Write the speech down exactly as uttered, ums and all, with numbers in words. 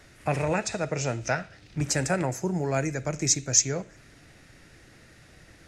El relat s'ha de presentar mitjançant el formulari de participació